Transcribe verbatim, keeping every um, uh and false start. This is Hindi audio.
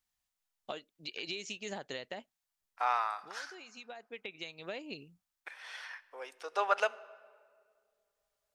और ये इसी के साथ रहता है। हाँ वो तो इसी बात पे टिक जाएंगे भाई। वही तो तो मतलब